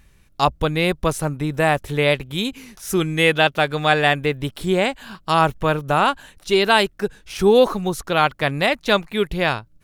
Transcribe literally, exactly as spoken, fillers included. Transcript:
अपने पसंदीदा एथलीट गी सुन्ने दा तगमा लैंदे दिक्खियै हार्पर दा चेह्‌रा इक शोख मुसकराह्ट कन्नै चमकी उट्ठेआ।